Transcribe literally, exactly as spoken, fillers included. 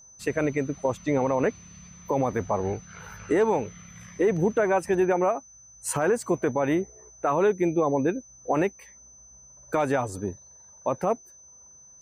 সেখানে কিন্তু কস্টিং আমরা অনেক কমাতে পারবো। এবং এই ভুট্টা গাছকে যদি আমরা সাইলেজ করতে পারি তাহলে কিন্তু আমাদের অনেক কাজে আসবে। অর্থাৎ